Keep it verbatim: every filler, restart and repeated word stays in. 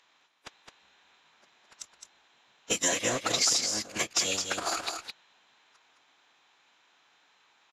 Игорек рисует на деньгах.